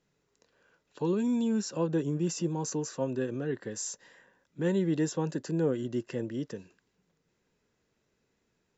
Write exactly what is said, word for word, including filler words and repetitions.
following news of the invasive mussels from the Americas many readers wanted to know if they can be eaten